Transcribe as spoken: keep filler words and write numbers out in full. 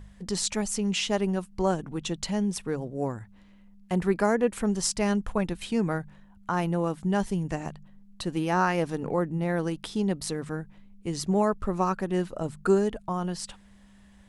a distressing shedding of blood which attends real war, and regarded from the standpoint of humor, I know of nothing that, to the eye of an ordinarily keen observer, is more provocative of good, honest